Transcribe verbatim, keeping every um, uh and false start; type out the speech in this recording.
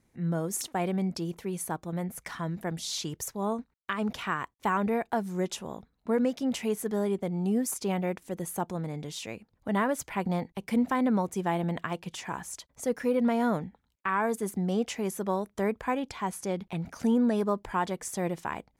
most vitamin D three supplements come from sheep's wool? I'm Kat, founder of Ritual. We're making traceability the new standard for the supplement industry. When I was pregnant, I couldn't find a multivitamin I could trust, so I created my own. Ours is made traceable, third-party tested, and clean label project certified.